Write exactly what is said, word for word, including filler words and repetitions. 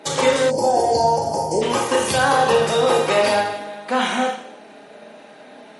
इंतजार हो गया कहाँ